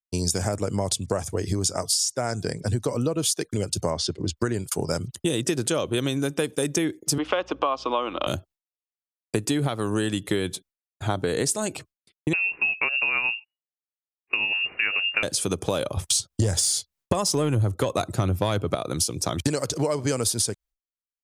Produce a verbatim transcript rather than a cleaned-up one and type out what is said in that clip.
They had like Martin Brathwaite, who was outstanding and who got a lot of stick when he went to Barca, but was brilliant for them. Yeah, he did a job. I mean, they they do, to be fair to Barcelona, they do have a really good habit. It's like, you know, it's for the playoffs. Yes. Barcelona have got that kind of vibe about them sometimes. You know, well, I'll be honest and say,